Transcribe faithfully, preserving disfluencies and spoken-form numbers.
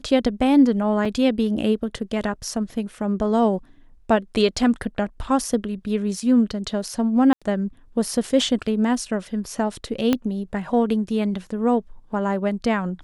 He had abandoned all idea of being able to get up something from below, but the attempt could not possibly be resumed until some one of them was sufficiently master of himself to aid me by holding the end of the rope while I went down.